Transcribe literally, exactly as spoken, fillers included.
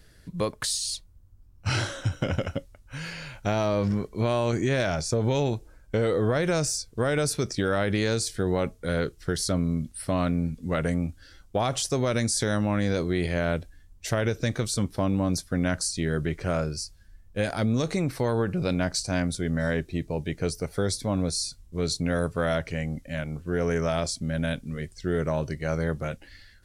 books? um, well, yeah. So we'll uh, write us write us with your ideas for what uh, for some fun wedding. Watch the wedding ceremony that we had. Try to think of some fun ones for next year, because I'm looking forward to the next times we marry people, because the first one was was nerve-wracking and really last minute, and we threw it all together. But